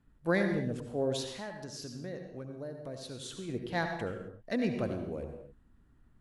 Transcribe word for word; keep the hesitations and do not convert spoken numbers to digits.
Brandon, of course, had to submit when led by so sweet a captor. Anybody would.